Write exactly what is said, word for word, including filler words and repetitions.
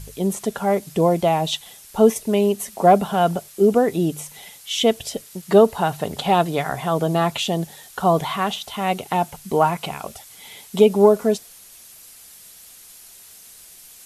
Instacart, DoorDash, Postmates, Grubhub, Uber Eats, Shipt, GoPuff, and Caviar held an action called hashtag App Blackout. Gig workers